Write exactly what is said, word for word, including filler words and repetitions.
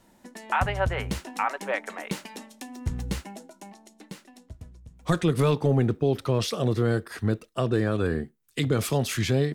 A D H D aan het werken mee. Hartelijk welkom in de podcast Aan het werk met A D H D. Ik ben Frans Fusé